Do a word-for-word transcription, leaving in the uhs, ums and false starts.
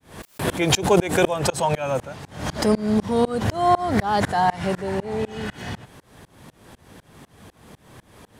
किंचू को देखकर कौन सा सॉन्ग याद आता है? तुम हो तो गाता है दिल।